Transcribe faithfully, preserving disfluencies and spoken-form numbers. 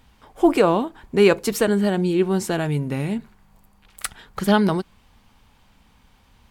혹여 내 옆집 사는 사람이 일본 사람인데 그 사람 너무